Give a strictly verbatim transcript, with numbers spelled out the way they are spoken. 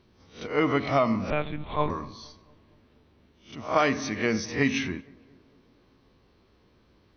to overcome that intolerance, to fight against hatred,